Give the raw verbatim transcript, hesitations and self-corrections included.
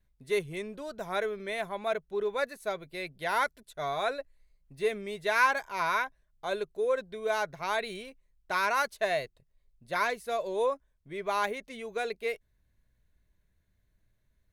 जे हिन्दू धर्ममे हमर पूर्वजसबके ज्ञात छल जे मिजार आ अल्कोर द्विआधारी तारा छथि जाहि सँ ओ विवाहित युगलके